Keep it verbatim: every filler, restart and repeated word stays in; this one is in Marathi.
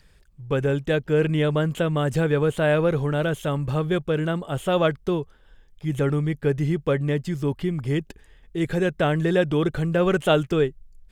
बदलत्या कर नियमांचा माझ्या व्यवसायावर होणारा संभाव्य परिणाम असा वाटतो की जणू मी कधीही पडण्याची जोखीम घेत एखाद्या ताणलेल्या दोरखंडावर चालतोय.